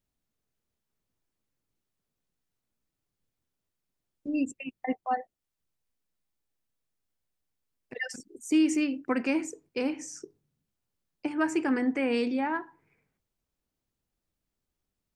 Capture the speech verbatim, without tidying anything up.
Sí, sí, tal cual. Pero sí, sí, porque es, es, es básicamente ella